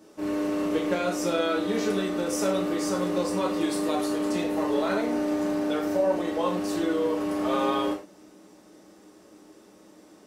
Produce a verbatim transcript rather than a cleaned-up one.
Because uh, usually the seven thirty-seven does not use flaps fifteen for the landing, therefore we want to uh,